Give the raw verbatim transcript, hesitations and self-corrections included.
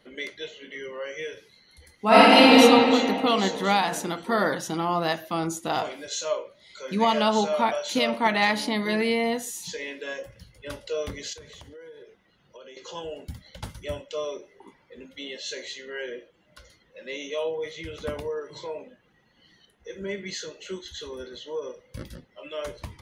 to make this video right here. Why do you think you're so quick to put on a dress and a purse and all that fun stuff? You want to know who Car Kim Kardashian really is? Saying that Young Thug is Sexy Red, or they clone Young Thug into being Sexy Red, and they always use that word cloning. It may be some truth to it as well. I'm not